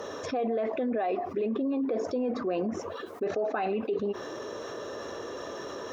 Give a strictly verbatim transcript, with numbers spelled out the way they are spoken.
its head left and right, blinking and testing its wings before finally taking